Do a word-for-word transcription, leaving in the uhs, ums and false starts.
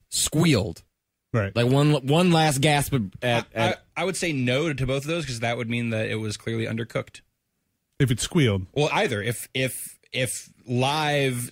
squealed. Right. Like one one last gasp at... I, at I, I would say no to both of those because that would mean that it was clearly undercooked. If it squealed. Well, either. If if if live